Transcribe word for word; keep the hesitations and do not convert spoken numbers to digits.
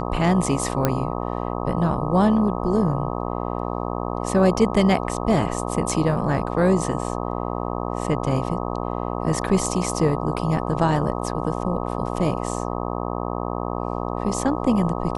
pansies for you, but not one would bloom. So I did the next best, since you don't like roses, said David, as Christie stood looking at the violets with a thoughtful face. For something in the